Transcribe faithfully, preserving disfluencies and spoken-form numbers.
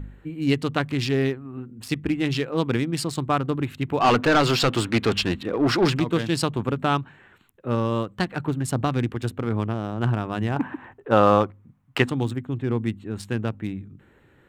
je to také, že si prídem, že dobre, vymyslel som pár dobrých vtipov, ale teraz už sa tu zbytočne, už, už zbytočne okay. sa tu vrtám. Uh, tak, ako sme sa bavili počas prvého na, nahrávania, uh, keď som bol zvyknutý robiť stand-upy